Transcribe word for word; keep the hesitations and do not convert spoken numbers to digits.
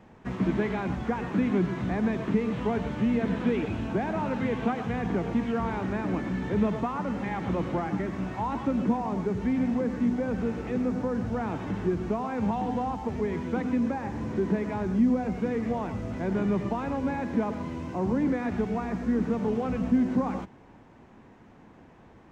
to take on Scott Stevens and that King Crunch G M C. That ought to be a tight matchup. Keep your eye on that one. In the bottom half of the bracket, Austin Kong defeated Whiskey Business in the first round. You saw him hauled off, but we expect him back to take on U S A one. And then the final matchup, a rematch of last year's number one and two truck.